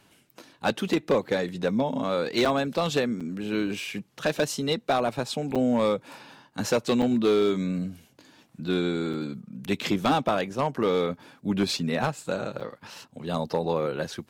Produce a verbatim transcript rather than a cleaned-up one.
À toute époque, hein, évidemment. Euh, et en même temps, j'aime, je, je suis très fasciné par la façon dont euh, un certain nombre de, de d'écrivains, par exemple, euh, ou de cinéastes. Hein, on vient d'entendre La Soupe